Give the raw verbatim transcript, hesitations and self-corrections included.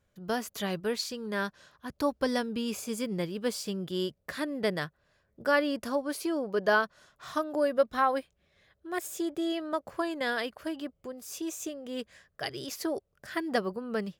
Bus ꯗ꯭ꯔꯥꯏꯕꯔꯁꯤꯡꯅ ꯑꯇꯣꯞꯄ ꯂꯝꯕꯤ ꯁꯤꯖꯤꯟꯅꯔꯤꯕꯁꯤꯡꯒꯤ ꯈꯟꯗꯅ ꯒꯥꯔꯤ ꯊꯧꯕꯁꯤ ꯎꯕꯗ ꯍꯪꯒꯣꯏꯕ ꯐꯥꯎꯏ꯫ ꯃꯁꯤꯗꯤ ꯃꯈꯣꯏꯅ ꯑꯩꯈꯣꯏꯒꯤ ꯄꯨꯟꯁꯤꯁꯤꯡꯒꯤ ꯀꯔꯤꯁꯨ ꯈꯟꯗꯕꯒꯨꯝꯕꯅꯤ꯫